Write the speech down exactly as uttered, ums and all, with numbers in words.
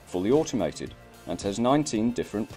fully automated and has nineteen different